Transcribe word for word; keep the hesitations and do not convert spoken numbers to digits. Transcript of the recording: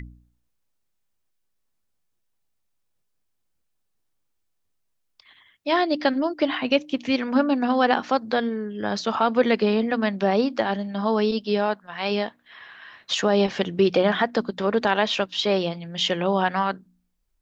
يعني كان ممكن حاجات كتير. المهم ان هو لا فضل صحابه اللي جايين له من بعيد على ان هو يجي يقعد معايا شوية في البيت. يعني انا حتى كنت بقوله تعالى اشرب شاي، يعني مش اللي هو هنقعد